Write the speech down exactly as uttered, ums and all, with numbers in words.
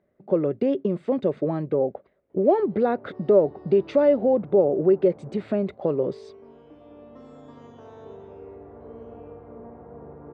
color dey in front of one dog. One black dog dey try hold ball wey get different colors.